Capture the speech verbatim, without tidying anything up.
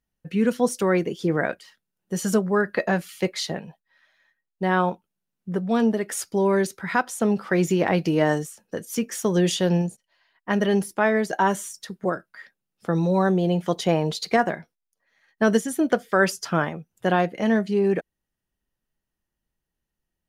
a beautiful story that he wrote. This is a work of fiction. Now, the one that explores perhaps some crazy ideas, that seeks solutions, and that inspires us to work for more meaningful change together. Now, this isn't the first time that I've interviewed